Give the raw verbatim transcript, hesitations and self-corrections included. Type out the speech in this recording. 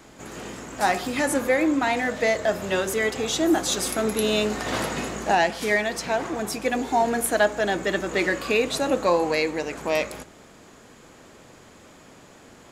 Uh, he has a very minor bit of nose irritation. That's just from being uh, here in a tub. Once you get him home and set up in a bit of a bigger cage, that'll go away really quick.